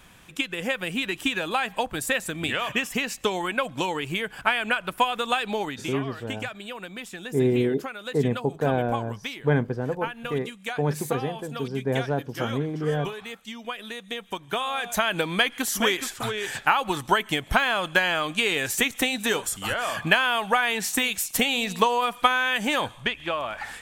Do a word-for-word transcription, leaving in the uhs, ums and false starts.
Get to heaven, he the key to life, open sesame. Yep. This his story, no glory here. I am not the father like Maury did. He got me on a mission, listen eh, here, trying to let you know who come in Paul Revere. Bueno, empezando porque como es tu presente, entonces dejas a tu familia. But if you ain't living for God, time to make a switch. I was breaking pound down, yeah, sixteen zips. Yeah. Now I'm writing sixteens, Lord, find him. Big God.